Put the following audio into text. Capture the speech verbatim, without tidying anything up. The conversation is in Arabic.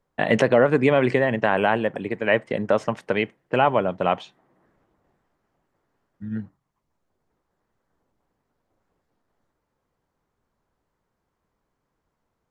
انت جربت الجيم قبل كده؟ يعني انت على الاقل قبل كده لعبت؟ يعني انت اصلا في الطبيعي بتلعب ولا ما بتلعبش؟ مم.